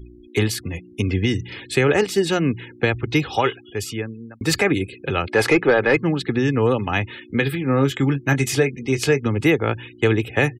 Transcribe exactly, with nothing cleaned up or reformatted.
elskende individ. Så jeg vil altid sådan være på det hold, der siger, det skal vi ikke, eller der skal ikke være, der er ikke nogen, der skal vide noget om mig, men det er fordi, du har noget at skjule. Nej, det er slet ikke, det er slet ikke noget med det at gøre. Jeg vil ikke have